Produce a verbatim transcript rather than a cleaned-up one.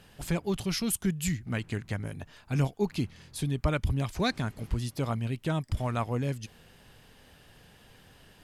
faire autre chose que du Michael Kamen. Alors ok, ce n'est pas la première fois qu'un compositeur américain prend la relève du